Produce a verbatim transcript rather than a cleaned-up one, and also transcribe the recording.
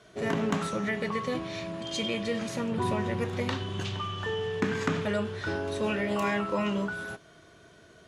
हम सोल्डर कर देते हैं। चलिए जल्दी से हम लोग सोल्डर करते हैं। हेलो सोल्डरिंग आयरन को हम लोग